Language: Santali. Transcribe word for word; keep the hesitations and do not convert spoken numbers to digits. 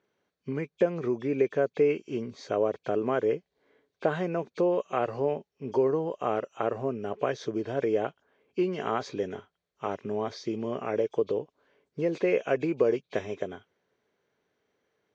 ᱢᱤᱫᱴᱟᱝ ᱨᱩᱜᱤ ᱞᱮᱠᱟᱛᱮ ᱤᱧ ᱥᱟᱶᱟᱨ ᱛᱟᱞᱢᱟ ᱨᱮ ᱛᱟᱦᱮᱱ ᱚᱠᱛᱚ ᱟᱨᱦᱚᱸ ᱜᱚᱲᱚ ᱟᱨ ᱟᱨᱦᱚᱸ ᱱᱟᱯᱟᱭ ᱥᱩᱵᱤᱫᱷᱟ ᱨᱮᱭᱟᱜ ᱤᱧ ᱟᱸᱥ ᱞᱮᱱᱟ ᱟᱨ ᱱᱚᱶᱟ ᱥᱤᱢᱟᱹ ᱟᱲᱮ ᱠᱚᱫᱚ ᱧᱮᱞᱛᱮ ᱟᱹᱰᱤ ᱵᱟᱹᱲᱤᱡ ᱛᱟᱦᱮᱸ ᱠᱟᱱᱟ᱾